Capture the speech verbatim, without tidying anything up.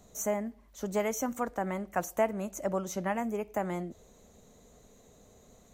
Sen suggereixen fortament que els tèrmits evolucionaren directament